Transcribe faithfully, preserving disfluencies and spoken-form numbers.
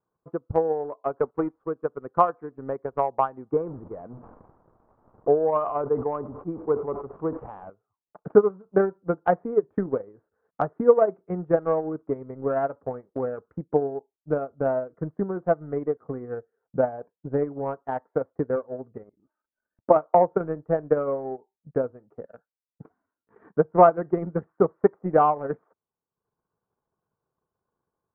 to pull a complete switch up in the cartridge and make us all buy new games again? Or are they going to keep with what the Switch has? So there's, there's, I see it two ways. I feel like in general with gaming, we're at a point where people, the, the consumers have made it clear that they want access to their old games. But also Nintendo doesn't care. That's why their games are still sixty dollars.